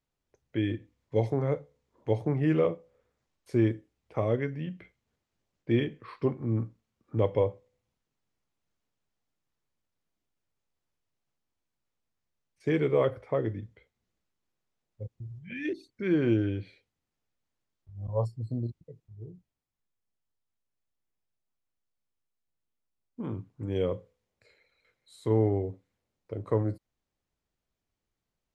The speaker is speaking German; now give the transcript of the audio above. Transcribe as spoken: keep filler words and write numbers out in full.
B. Wochen Wochenhehler. C. Tagedieb. D. Stundennapper. C. Der Tag Tagedieb. Richtig. Ja, was ist denn das? Hm, ja. So, dann kommen wir.